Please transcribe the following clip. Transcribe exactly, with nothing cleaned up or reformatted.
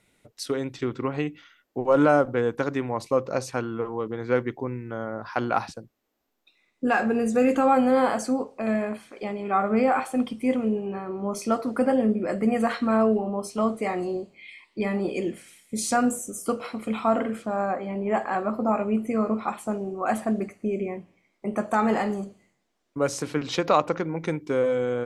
تسوقي انت وتروحي، ولا بتاخدي مواصلات اسهل وبالنسبه لك بيكون آه، حل احسن؟ لا، بالنسبة لي طبعا ان انا اسوق آه، ف- يعني العربية احسن كتير من مواصلات وكده، لان بيبقى الدنيا زحمة ومواصلات يعني يعني ال- في الشمس الصبح وفي الحر، فيعني لا، باخد عربيتي واروح احسن واسهل بكتير يعني. انت بتعمل انهي؟ بس في الشتاء اعتقد ممكن